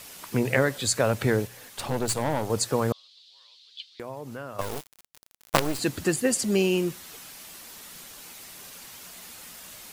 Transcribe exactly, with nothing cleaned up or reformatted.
I mean, Eric just got up here and told us all what's going on in the world, which we all know. Are we, does this mean